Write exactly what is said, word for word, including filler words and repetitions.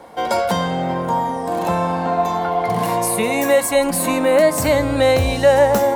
Süymesen süymesen meyle